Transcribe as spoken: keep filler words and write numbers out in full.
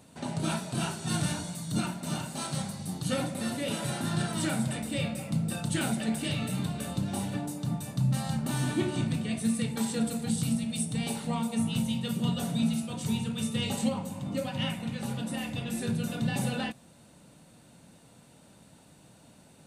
Just a king, just a king, just a king. We keep it gangsta safe for shelter for sheezy. We stay strong, it's easy to pull up breezy, smoke trees and we stay drunk. You're an activist, I'm attacking the center of the black.